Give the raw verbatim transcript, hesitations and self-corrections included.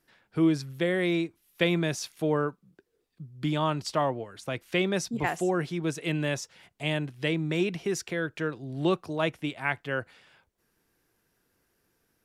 who is very famous for beyond Star Wars, like famous yes. before he was in this, and they made his character look like the actor